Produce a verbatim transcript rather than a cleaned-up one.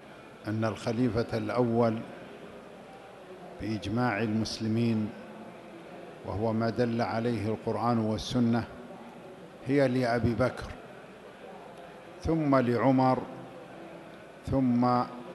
أن الخليفة الأول بإجماع المسلمين، وهو ما دل عليه القرآن والسنة، هي لأبي بكر ثم لعمر ثم